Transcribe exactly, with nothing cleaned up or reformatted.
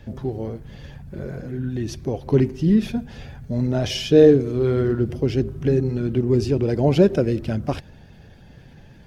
Pour euh, les sports collectifs, on achève euh, le projet de plaine de loisirs de la Grangette avec un parc.